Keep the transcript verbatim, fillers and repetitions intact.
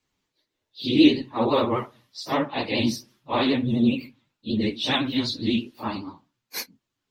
He did, however, start against Bayern Munich in the Champions League final.